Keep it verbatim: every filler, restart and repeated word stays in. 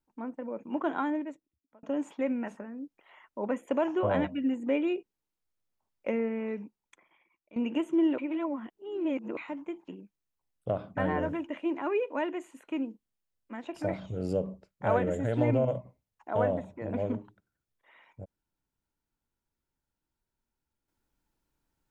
منظر بقى. ممكن اه نلبس بنطلون سليم مثلا، وبس برضو انا اه. بالنسبه لي آه ان الجسم اللي اللي هو ايه يحدد ايه. صح، انا ايوه. راجل تخين قوي والبس سكيني، ما شكلي صح وحش. بالظبط، او ايوه البس أيوة. هي سليم، موضوع. او البس اه كده. موضوع